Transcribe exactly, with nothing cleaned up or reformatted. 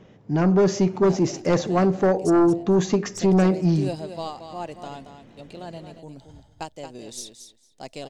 Number sequence is S one four zero two six three nine E. Työhön va- vaaditaan jonkinlainen niin kuin pätevyys tai